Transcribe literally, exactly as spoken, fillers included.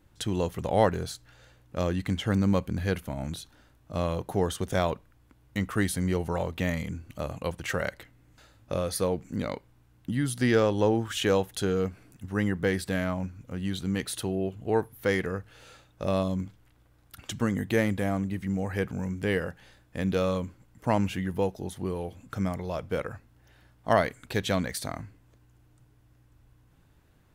too low for the artist, uh, you can turn them up in the headphones, uh, of course, without increasing the overall gain uh, of the track. Uh, so, you know, use the uh, low shelf to bring your bass down, uh, use the mix tool or fader um, to bring your gain down and give you more headroom there. And uh, promise you your vocals will come out a lot better. All right, catch y'all next time.